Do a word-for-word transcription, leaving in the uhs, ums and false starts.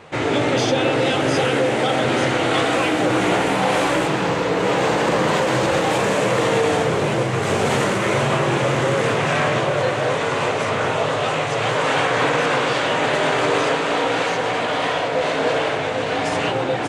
Lucas shot on the outside with Cummins.